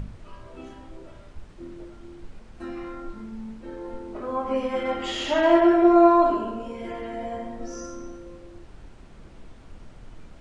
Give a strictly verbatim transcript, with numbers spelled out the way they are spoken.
Powietrzem moim jest